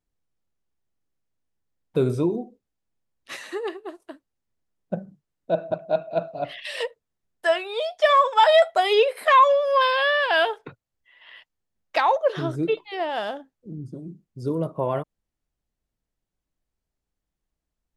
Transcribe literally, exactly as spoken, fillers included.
Từ rũ. Tự nhiên cho bao nhiêu từ gì không mà. Cấu Từ thật rũ. kìa. Rũ. Rũ là khó lắm.